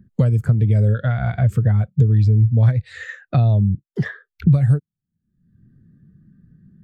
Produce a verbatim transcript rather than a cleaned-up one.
why they've come together. Uh, I forgot the reason why. Um, but her